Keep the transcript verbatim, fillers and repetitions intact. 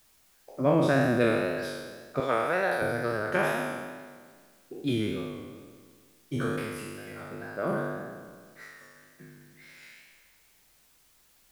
Vamos a entender. Cojo la vela, cojo la caja y digo, ¿y con qué signo iba a hablar ahora?